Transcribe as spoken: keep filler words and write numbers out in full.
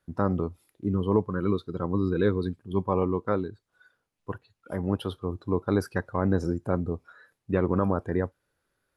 intentando, y no solo ponerle los que traemos desde lejos, incluso para los locales, porque hay muchos productos locales que acaban necesitando de alguna materia